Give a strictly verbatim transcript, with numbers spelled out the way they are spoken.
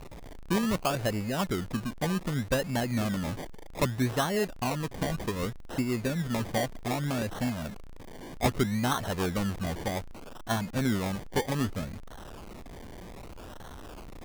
Even if I had wanted to do anything but magnanimous, had desired on the contrary to revenge myself on my assailant, I could not have revenged myself on anyone for anything.